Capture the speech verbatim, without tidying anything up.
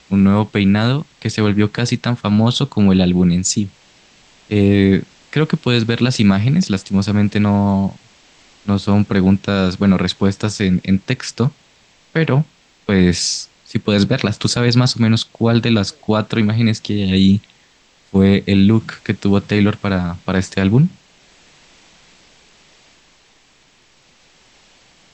un nuevo peinado que se volvió casi tan famoso como el álbum en sí. Eh, creo que puedes ver las imágenes, lastimosamente no, no son preguntas, bueno, respuestas en, en texto, pero pues sí puedes verlas. ¿Tú sabes más o menos cuál de las cuatro imágenes que hay ahí fue el look que tuvo Taylor para, para este álbum?